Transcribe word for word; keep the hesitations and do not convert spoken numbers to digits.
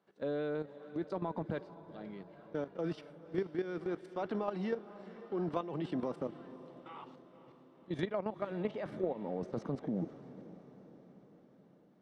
äh, wird es auch mal komplett reingehen. Ja, also ich, wir, wir sind jetzt das zweite Mal hier und waren noch nicht im Wasser. Ihr seht auch noch gar nicht erfroren aus, das ist ganz gut.